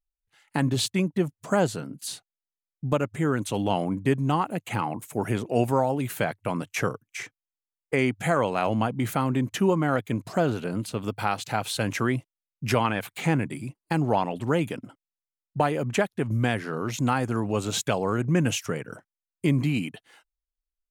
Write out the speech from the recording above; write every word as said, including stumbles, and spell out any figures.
and distinctive presence, but appearance alone did not account for his overall effect on the church. A parallel might be found in two American presidents of the past half-century, John F. Kennedy and Ronald Reagan. By objective measures, neither was a stellar administrator. Indeed,